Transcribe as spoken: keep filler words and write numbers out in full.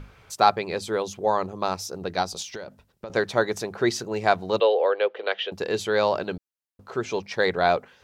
stopping Israel's war on Hamas in the Gaza Strip. But their targets increasingly have little or no connection to Israel and a crucial trade route